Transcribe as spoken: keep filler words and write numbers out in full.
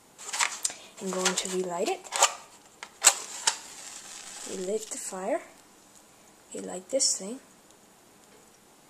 I'm going to relight it. You lit the fire. You light this thing.